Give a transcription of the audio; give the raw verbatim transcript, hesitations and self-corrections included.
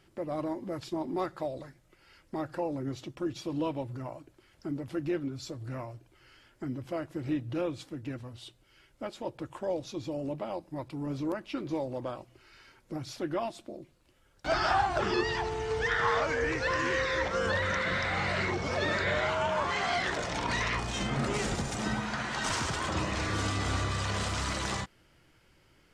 But I don't, that's not my calling. My calling is to preach the love of God and the forgiveness of God and the fact that he does forgive us. That's what the cross is all about, what the resurrection is all about. That's the gospel.